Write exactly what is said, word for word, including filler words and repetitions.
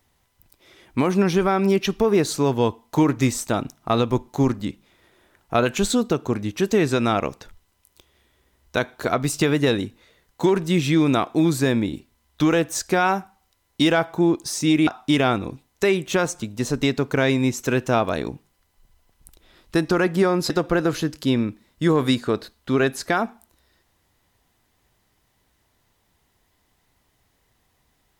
Možno, že vám niečo povie slovo Kurdistan alebo Kurdi. Ale čo sú to Kurdi? Čo to je za národ? Tak, aby ste vedeli, Kurdi žijú na území Turecka, Iraku, Sýrie a Iránu. Tej časti, kde sa tieto krajiny stretávajú. Tento región je to predovšetkým juhovýchod Turecka,